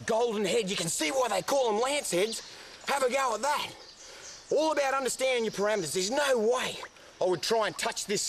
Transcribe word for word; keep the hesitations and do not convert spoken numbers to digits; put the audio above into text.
Golden head, you can see why they call them lance heads. Have a go at that. All about understanding your parameters. There's no way I would try and touch this